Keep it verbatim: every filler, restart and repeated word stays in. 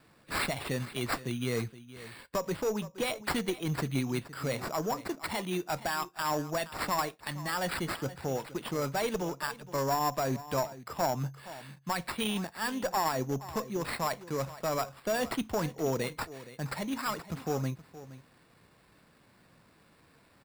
session is for you. But before we get to the interview with Chris, I want to tell you about our website analysis reports, which are available at bravo dot com. My team and I will put your site through a thorough thirty point audit and tell you how it's performing